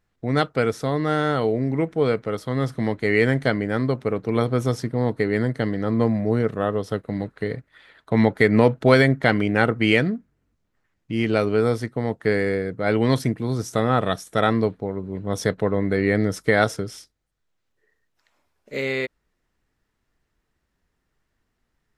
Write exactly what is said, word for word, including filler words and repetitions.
una persona o un grupo de personas como que vienen caminando, pero tú las ves así como que vienen caminando muy raro, o sea, como que, como que no pueden caminar bien y las ves así como que algunos incluso se están arrastrando por hacia por donde vienes. ¿Qué haces?